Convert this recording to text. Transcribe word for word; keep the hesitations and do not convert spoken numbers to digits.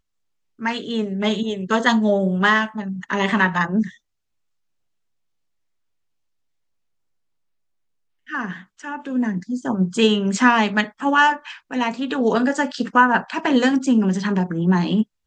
ไม่อินไม่อินก็จะงงมากมันอะไรขนาดนั้นค่ะชอบดูหนังที่สมจริงใช่มันเพราะว่าเวลาที่ดูอ้นก็จะคิดว่าแบบถ้าเป็นเรื่องจริงมันจะทำแบบนี้ไหม